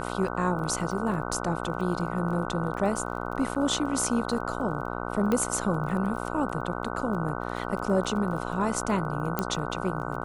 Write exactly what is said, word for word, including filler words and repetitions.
A few hours had elapsed after reading her note and address before she received a call from Missus Home and her father, Doctor Coleman, a clergyman of high standing in the Church of England.